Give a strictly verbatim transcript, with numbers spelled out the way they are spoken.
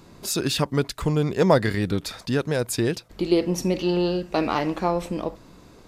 Ich habe mit Kundin Irma geredet. Die hat mir erzählt, die Lebensmittel beim Einkaufen, ob